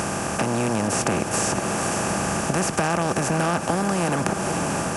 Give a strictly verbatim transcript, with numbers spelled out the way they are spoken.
and Union states. This battle is not only an important